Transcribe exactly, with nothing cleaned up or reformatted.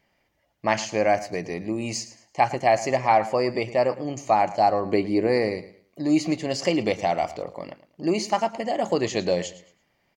مشورت بده. لوئیس تحت تاثیر حرفای بهتر اون فرد قرار بگیره، لوئیس میتونست خیلی بهتر رفتار کنه. لوئیس فقط پدر خودشو داشت.